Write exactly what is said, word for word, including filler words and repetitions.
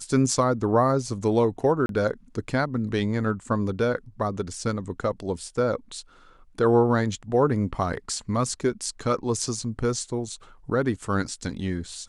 Inside the rise of the low quarterdeck, the cabin being entered from the deck by the descent of a couple of steps, there were ranged boarding pikes, muskets, cutlasses, and pistols, ready for instant use.